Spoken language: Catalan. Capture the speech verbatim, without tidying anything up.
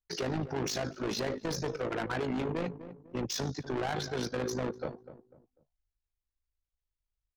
que han impulsat projectes de programari lliure i en són titulars dels drets d'autor.